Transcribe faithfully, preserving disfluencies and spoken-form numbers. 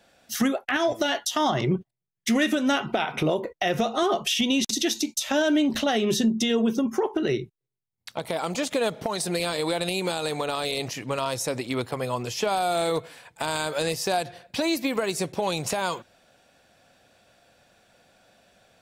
throughout that time, driven that backlog ever up. She needs to just determine claims and deal with them properly. Okay, I'm just going to point something out here. We had an email in when I when I said that you were coming on the show, um, and they said, please be ready to point out